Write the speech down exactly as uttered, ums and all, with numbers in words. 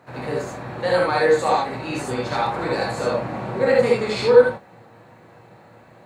because then a miter saw can easily chop through that. So we're going to take this short